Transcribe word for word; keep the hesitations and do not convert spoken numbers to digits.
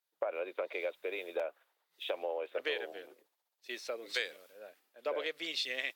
pare l'ha detto anche Gasperini, da diciamo è stato è vero, è vero. Sì, è stato un signore, dai. E dopo eh. che vinci, eh,